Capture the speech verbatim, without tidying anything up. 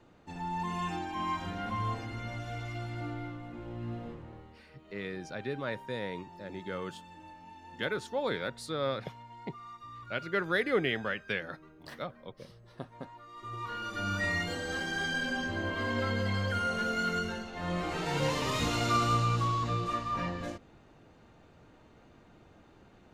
is I did my thing, and he goes, Dennis Foley, that's uh, that's a good radio name right there. I'm like, oh, okay.